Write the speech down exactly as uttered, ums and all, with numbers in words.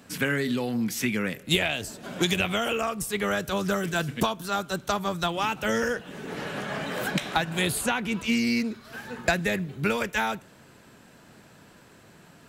Very long cigarette. Yes, we get a very long cigarette holder that pops out the top of the water, and we suck it in, and then blow it out.